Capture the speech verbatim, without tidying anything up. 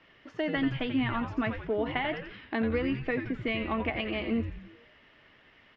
Also then taking it onto my forehead and really focusing on getting it in